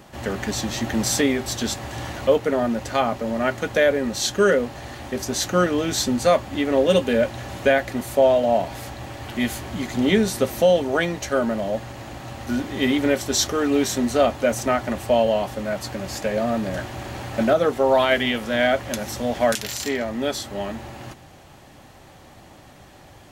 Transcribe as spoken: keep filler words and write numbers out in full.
because as you can see it's just open on the top, and when I put that in the screw, if the screw loosens up even a little bit, that can fall off. If you can use the full ring terminal, even if the screw loosens up, that's not going to fall off and that's going to stay on there. Another variety of that, and it's a little hard to see on this one,